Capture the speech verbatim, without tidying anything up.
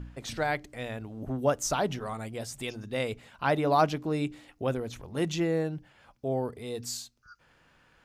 extract and what side you're on, I guess, at the end of the day. Ideologically, whether it's religion or it's